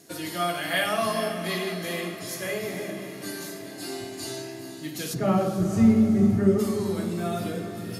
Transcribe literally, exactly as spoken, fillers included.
You're gonna help me make a stand. You've just got to see me through another